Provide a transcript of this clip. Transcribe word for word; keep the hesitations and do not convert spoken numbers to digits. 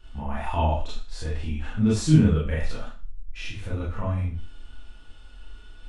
"My heart," said he, "and the sooner the better." She fell a-crying.